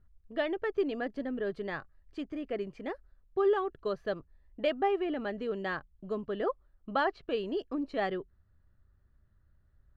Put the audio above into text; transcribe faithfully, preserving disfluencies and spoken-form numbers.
గణపతి నిమజ్జనం రోజున చిత్రీకరించిన పుల్ అవుట్ కోసం డెబ్బై వేల మంది ఉన్న గుంపులో బాజ్పేయిని ఉంచారు.